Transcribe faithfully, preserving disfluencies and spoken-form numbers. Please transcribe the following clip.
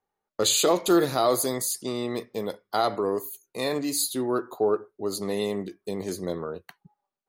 A sheltered housing scheme in Arbroath, Andy Stewart Court, was named in his memory.